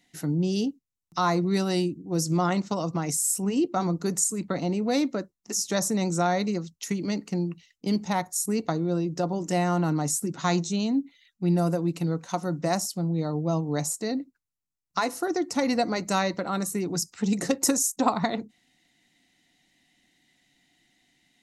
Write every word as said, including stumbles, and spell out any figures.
For me, I really was mindful of my sleep. I'm a good sleeper anyway, but the stress and anxiety of treatment can impact sleep. I really doubled down on my sleep hygiene. We know that we can recover best when we are well rested. I further tidied up my diet, but honestly, it was pretty good to start.